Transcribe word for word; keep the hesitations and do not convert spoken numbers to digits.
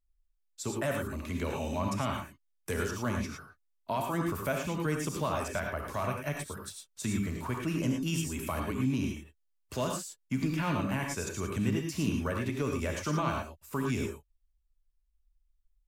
so everyone can go home on time. There's Grainger, offering professional-grade supplies backed by product experts so you can quickly and easily find what you need. Plus, you can count on access to a committed team ready to go the extra mile for you.